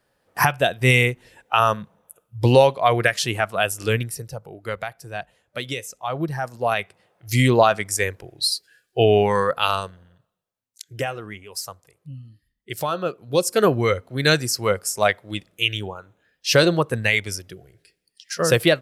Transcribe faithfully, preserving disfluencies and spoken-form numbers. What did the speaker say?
have that there. Um, blog, I would actually have as learning center, but we'll go back to that. But yes, I would have like view live examples or um, gallery or something. Mm. If I'm a, what's going to work? We know this works like with anyone. Show them what the neighbors are doing. True. So if you had